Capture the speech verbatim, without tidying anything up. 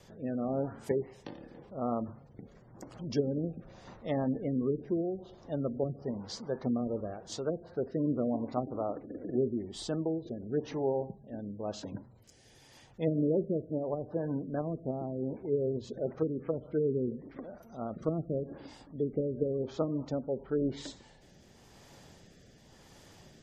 in our faith um, journey and in rituals and the blessings that come out of that. So that's the themes I want to talk about with you, symbols and ritual and blessing. In the Old Testament lesson, Malachi is a pretty frustrated uh, prophet because there were some temple priests